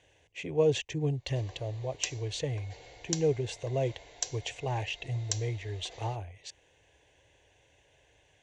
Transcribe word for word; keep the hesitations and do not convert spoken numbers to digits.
She was too intent on what she was saying to notice the light which flashed in the Major's eyes.